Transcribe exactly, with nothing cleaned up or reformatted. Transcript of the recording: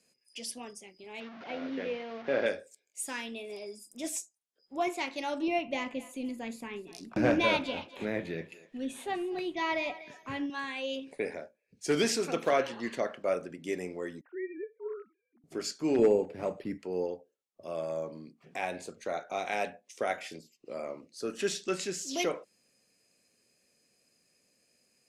Just one second. I, I need okay. to sign in as... Just one second. I'll be right back as soon as I sign in. Magic. Magic. We suddenly got it on my... Yeah. So this is the project you talked about at the beginning where you created it for, for school to help people um, add and subtract, uh, add fractions. Um, so just let's just Wait. show...